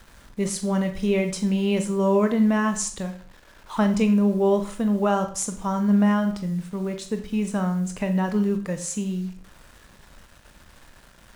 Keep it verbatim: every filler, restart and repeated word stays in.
This one appeared to me as Lord and Master, hunting the wolf and whelps upon the mountain for which the Pisans can Nataluca see.